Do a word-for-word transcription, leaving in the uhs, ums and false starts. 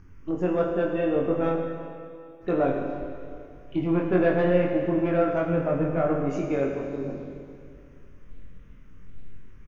মানুষের বাচ্চার যে যতটা লাগে, কিছু ক্ষেত্রে দেখা যায় কুকুর বিড়াল থাকলে তাদেরকে আরো বেশি কেয়ার করতে হয়।